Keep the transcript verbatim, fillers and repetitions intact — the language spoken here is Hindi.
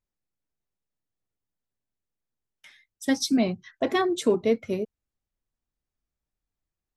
सच में, पता है, हम छोटे थे।